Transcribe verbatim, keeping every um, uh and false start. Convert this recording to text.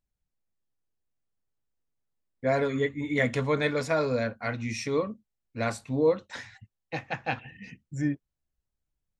Claro, y, y- y hay que ponerlos a dudar. ¿Are you sure? Last word. Sí.